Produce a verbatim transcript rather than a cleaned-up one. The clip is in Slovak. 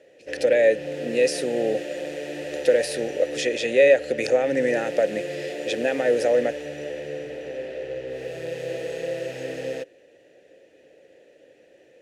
ktoré nie sú, ktoré sú, akože, že je akoby hlavnými nápadmi, že mňa majú zaujímať.